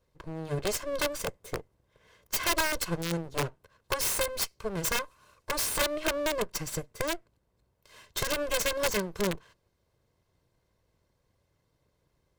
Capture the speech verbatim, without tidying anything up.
복요리 삼 종 세트, 차로 전문 기업 꽃샘 식품에서 꽃샘 현미녹차 세트, 주름 개선 화장품